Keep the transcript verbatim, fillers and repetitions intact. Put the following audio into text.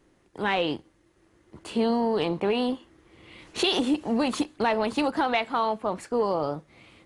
like two and three, she, she, like when she would come back home from school,